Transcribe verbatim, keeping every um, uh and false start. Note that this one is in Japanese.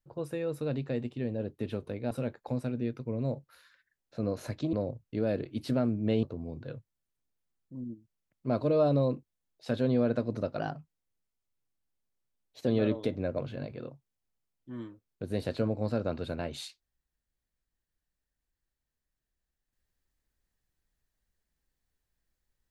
構成要素が理解できるようになるっていう状態が、おそらくコンサルでいうところの、その先の、いわゆる一番メインと思うんだよ。うん、まあ、これはあの、社長に言われたことだから、人による権利なのかもしれないけど、うん、別に社長もコンサルタントじゃないし。